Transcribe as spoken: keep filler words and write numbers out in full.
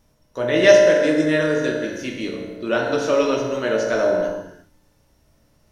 Con ellas perdió dinero desde el principio, durando solo dos números cada una.